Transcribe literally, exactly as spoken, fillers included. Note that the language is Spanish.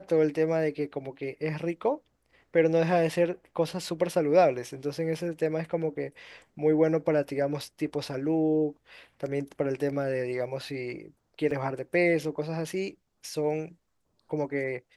todo el tema de que como que es rico, pero no deja de ser cosas súper saludables. Entonces en ese tema es como que muy bueno para, digamos, tipo salud, también para el tema de, digamos, si quieres bajar de peso, cosas así, son como que